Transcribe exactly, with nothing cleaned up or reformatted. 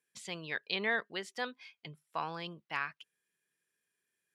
your inner wisdom and falling back